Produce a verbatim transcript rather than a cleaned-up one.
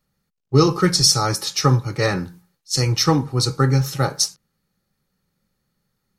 Will criticized Trump again, saying Trump was a bigger threat.